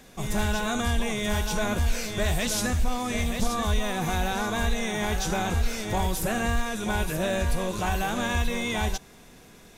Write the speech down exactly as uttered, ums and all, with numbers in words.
محترم علی اکبر بهشت پایین پای حرم علی اکبر فاصله از مدح تو قلم علی اکبر.